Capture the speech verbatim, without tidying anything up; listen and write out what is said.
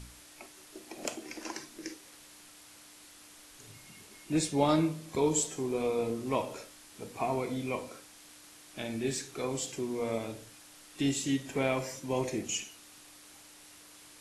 This one goes to the lock, the power E lock, and this goes to uh, D C twelve voltage.